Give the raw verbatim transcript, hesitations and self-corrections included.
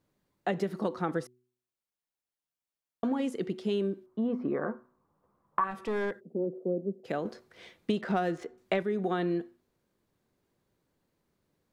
a difficult conversation. In some ways, it became easier after George Floyd was killed because everyone